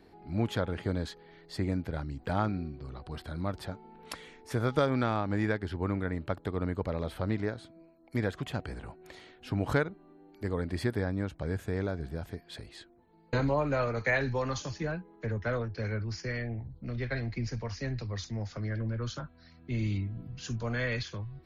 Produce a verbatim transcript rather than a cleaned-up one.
muchas regiones siguen tramitando la puesta en marcha. Se trata de una medida que supone un gran impacto económico para las familias. Mira, escucha a Pedro. Su mujer, de cuarenta y siete años, padece ELA desde hace seis. Tenemos lo, lo que es el bono social, pero claro, te reducen, no llega ni un quince por ciento porque somos familia numerosa y supone eso,